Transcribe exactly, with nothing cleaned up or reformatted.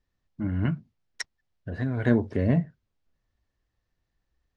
음, 자, 생각을 해볼게.